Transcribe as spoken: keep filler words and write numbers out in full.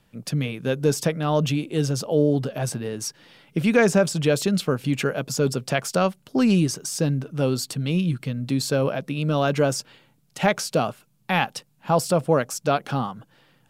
to me that this technology is as old as it is. If you guys have suggestions for future episodes of Tech Stuff, please send those to me. You can do so at the email address techstuff at howstuffworks dot com.